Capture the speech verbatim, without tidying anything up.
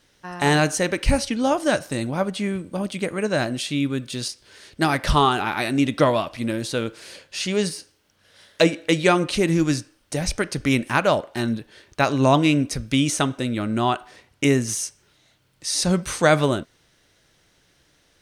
And I'd say, but Cass, you love that thing. Why would you, why would you get rid of that? And she would just, no, I can't. I, I need to grow up, you know? So she was a, a young kid who was desperate to be an adult. And that longing to be something you're not is so prevalent.